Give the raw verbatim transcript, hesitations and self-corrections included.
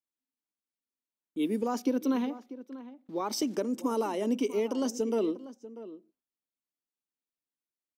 AB BLAS की रचना है। वार्षिक ग्रंथमाला यानी कि एटलस जनरल